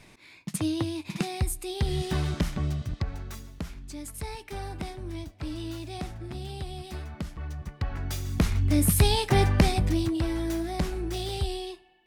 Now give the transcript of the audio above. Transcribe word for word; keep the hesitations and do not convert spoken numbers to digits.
T S D. Just take all them repeatedly. The secret between you